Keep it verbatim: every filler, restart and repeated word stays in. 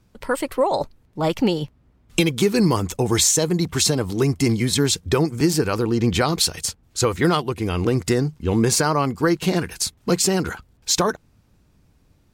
The perfect role, like me. In a given month, over seventy percent of LinkedIn users don't visit other leading job sites. So if you're not looking on LinkedIn, you'll miss out on great candidates like Sandra. Start